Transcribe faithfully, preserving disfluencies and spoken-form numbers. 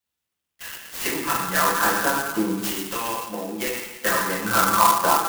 小朋友睇得電視多冇益，又影響學習。